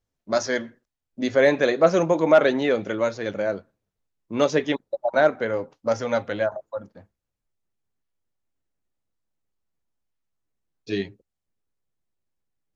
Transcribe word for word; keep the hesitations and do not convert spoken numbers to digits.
Va a ser diferente, va a ser un poco más reñido entre el Barça y el Real. No sé quién va a ganar, pero va a ser una pelea más fuerte. Sí.